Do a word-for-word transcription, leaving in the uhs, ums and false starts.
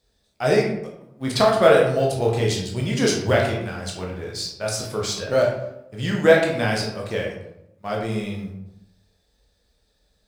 I think we've talked about it on multiple occasions. When you just recognize what it is, that's the first step. Right. If you recognize it, okay, am I being